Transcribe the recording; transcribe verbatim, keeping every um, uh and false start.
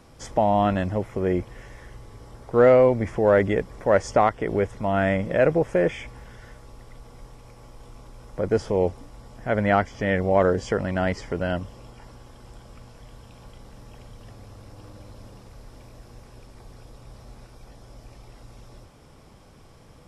spawn and hopefully grow before I get before I stock it with my edible fish. But this will, having the oxygenated water is certainly nice for them.